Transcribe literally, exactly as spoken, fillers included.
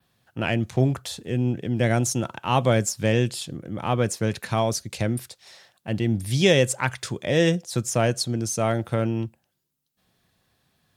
an einen Punkt in, in der ganzen Arbeitswelt, im Arbeitsweltchaos gekämpft, an dem wir jetzt aktuell zurzeit zumindest sagen können,